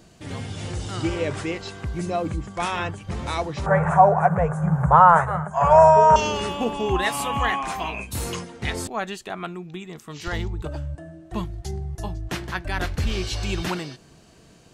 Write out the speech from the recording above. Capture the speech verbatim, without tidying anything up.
Yeah, bitch, you know you fine. I was straight hoe, I'd make you mine. Oh, that's a rap, folks. That's why I just got my new beat in from Dre. Here we go. Boom. Oh, I got a P H D to win in